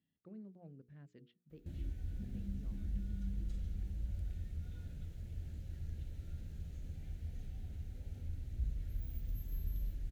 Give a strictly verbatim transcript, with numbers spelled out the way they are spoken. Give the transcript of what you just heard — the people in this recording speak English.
Going along the passage, they issued to the main yard.